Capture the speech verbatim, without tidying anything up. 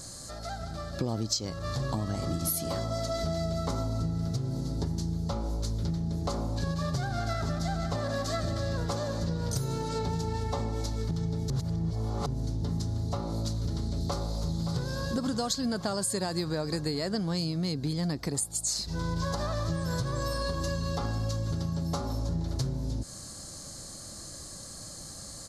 plovit će ova emisija. Dobrodošli na talase Radio Beograda jedan. Moje ime je Biljana Krstić.